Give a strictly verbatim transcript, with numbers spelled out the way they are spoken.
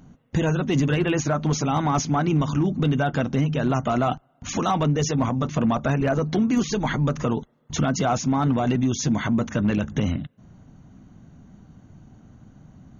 फिर हजरत जिब्राईल अलैहिस्सलाम आसमानी मखलूक में निदा करते हैं कि अल्लाह ताला फलां बंदे से मोहब्बत फरमाता है, लिहाजा तुम भी उससे मोहब्बत करो। चुनांचे आसमान वाले भी उससे मोहब्बत करने लगते हैं।